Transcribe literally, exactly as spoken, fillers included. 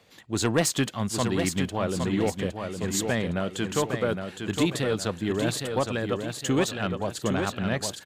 was arrested on Sunday evening while in Mallorca in Spain. Now, to talk about the details of the arrest, what led up to it, and what's going to happen next,